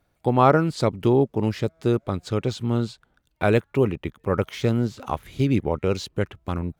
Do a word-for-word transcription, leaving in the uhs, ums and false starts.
کُمارن سپدوو کنۄہ شیتھ تہٕ پنژہأٹھس منٛز 'الیکٹرولائٹک پروڈکشنز آف ہیوی واٹرز' پٮ۪ٹھ پنُن